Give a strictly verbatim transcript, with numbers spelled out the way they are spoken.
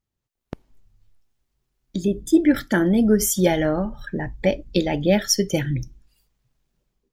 Les Tiburtins négocient alors la paix et la guerre se termine.